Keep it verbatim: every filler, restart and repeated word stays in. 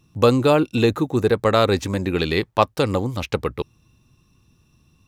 ബംഗാൾ ലഘുകുതിരപ്പട റെജിമെന്റുകളിലെ പത്തെണ്ണവും നഷ്ടപ്പെട്ടു.